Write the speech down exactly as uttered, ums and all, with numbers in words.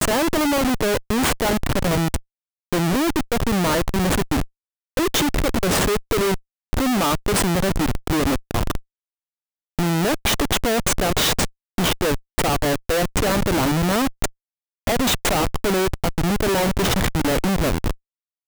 Selber mal wieder Aufgabe verwendet, dann schaut doch im Mai vorbei und schickt mir das Foto von Markus in einer Blume. Mein nächster Gesprächsgast ist der Pfarrer Bertian de Langenaert. Er ist Pfarrkollege an der niederländischen Kirche in Welt.